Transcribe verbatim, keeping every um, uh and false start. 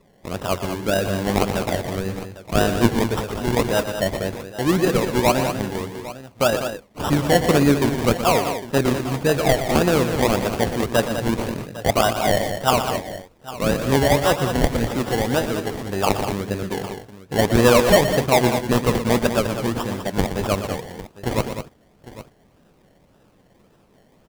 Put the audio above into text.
وما تعرفون الباب وما تعرفون ويأمركم بالسوء والفحشاء and we did it, we wanted to do it. But she was also going to use it like, oh, they said, oh, when they were born, they're supposed to attack the people about powerful. Right? And they were all active and when the people were met, they were just the opposite within the door. Like, we did our best to probably make up make that revolution that they don't know.